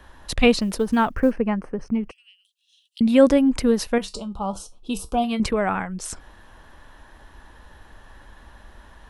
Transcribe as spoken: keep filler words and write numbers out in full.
His patience was not proof against this new trial, and yielding to his first impulse, he sprang into her arms.